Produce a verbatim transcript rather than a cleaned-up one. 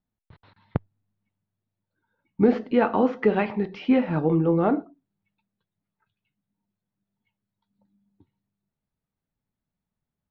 Müsst ihr ausgerechnet hier herumlungern?